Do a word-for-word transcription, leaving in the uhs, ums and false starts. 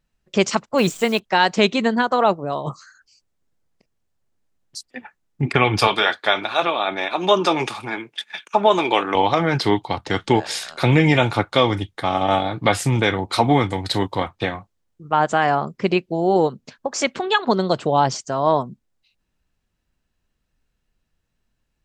이렇게 잡고 있으니까 되기는 하더라고요. 그럼 저도 약간 하루 안에 한 번 정도는 타보는 걸로 하면 좋을 것 같아요. 또 강릉이랑 가까우니까 말씀대로 가보면 너무 좋을 것 같아요. 맞아요. 그리고 혹시 풍경 보는 거 좋아하시죠?